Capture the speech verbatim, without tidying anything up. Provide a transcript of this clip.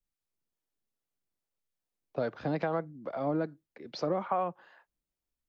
طيب خليني اكلمك اقول لك بصراحه،